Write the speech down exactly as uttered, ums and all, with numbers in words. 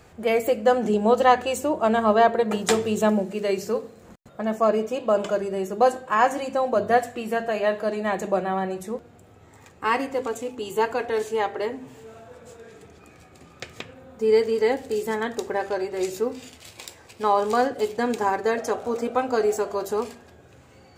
Gas એકદમ ધીમો જ રાખીશું અને હવે આપણે બીજો પીઝા મૂકી દઈશું અને ફરીથી બંધ કરી દઈશું. બસ આ જ રીતે હું બધા જ પીઝા તૈયાર કરીને આજે બનાવવાની છું. આ રીતે પછી પીઝા કટરથી આપણે ધીરે ધીરે પીઝાના ટુકડા કરી દઈશું. નોર્મલ એકદમ ધારદાર ચપ્પુથી પણ કરી શકો છો.